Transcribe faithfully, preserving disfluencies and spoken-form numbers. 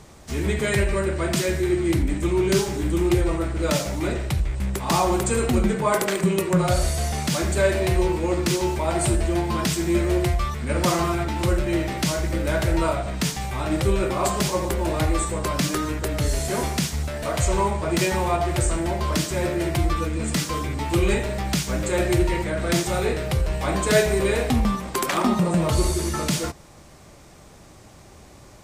ఎన్నికైనటువంటి పంచాయతీలకి నిధులు లేవు నిధులు లేవు అన్నట్టుగా ఉన్నాయి. ఆ వచ్చిన కొద్దిపాటి నిధులను కూడా పంచాయతీలు, రోడ్లు, పారిశుద్ధ్యం, మంచినీరు నిర్వహణ ఇటువంటి వాటికి లేకుండా ఆ నిధులను రాష్ట్ర ప్రభుత్వం లాగేసుకోవడం అనేటువంటి విషయం. తక్షణం పదిహేనవ ఆర్థిక సంఘం పంచాయతీలకు విడుదల చేసినటువంటి నిధుల్ని పంచాయతీలకే కేటాయించాలి. పంచాయతీలే గ్రామ ప్రజల అభివృద్ధికి ఖర్చు